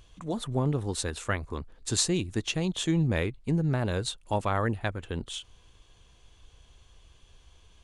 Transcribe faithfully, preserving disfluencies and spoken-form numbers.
It was wonderful, says Franklin, to see the change soon made in the manners of our inhabitants.